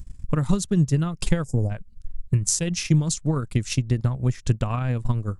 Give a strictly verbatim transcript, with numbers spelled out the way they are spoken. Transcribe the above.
But her husband did not care for that, and said she must work if she did not wish to die of hunger.